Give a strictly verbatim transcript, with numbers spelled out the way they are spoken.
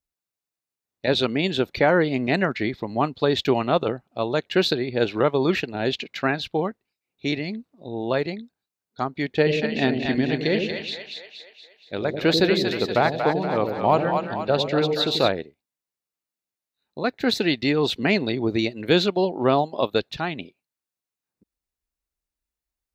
As a means of carrying energy from one place to another, electricity has revolutionized transport, heating, lighting, computation, and communications. Electricity is the backbone of modern industrial society. Electricity deals mainly with the invisible realm of the tiny.